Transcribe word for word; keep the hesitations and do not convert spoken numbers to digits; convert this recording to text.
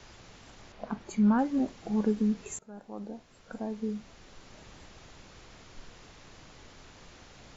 Оптимальный уровень кислорода в крови.